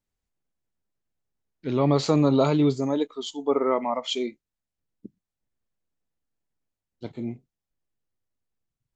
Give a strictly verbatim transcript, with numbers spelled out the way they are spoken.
اللي هو مثلا الاهلي والزمالك في سوبر ما اعرفش ايه. لكن